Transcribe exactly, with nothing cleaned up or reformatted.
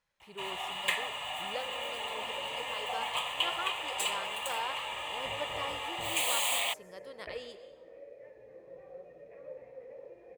ꯐꯤꯔꯣꯜꯁꯤꯡ ꯑꯗꯨ ꯂꯪꯅ ꯉꯧꯍꯟꯅꯤꯡꯏ ꯍꯥꯏꯕ ꯅꯍꯥꯛꯀꯤ ꯑꯔꯥꯟꯕ ꯑꯦꯗꯚꯔꯇꯥꯏꯖꯤꯡꯒꯤ ꯋꯥꯐꯝꯁꯤꯡ ꯑꯗꯨꯅ ꯑꯩ